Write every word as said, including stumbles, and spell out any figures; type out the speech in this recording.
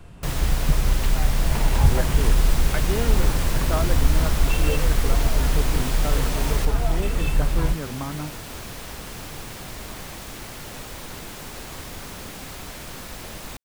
Ayer estaba leyendo un artículo que reclama un populista diciendo por qué el caso de mi hermana